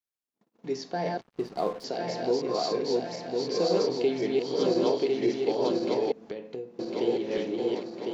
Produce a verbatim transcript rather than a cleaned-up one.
Despite his outsized bonus, several occasions he has not been responding better pay than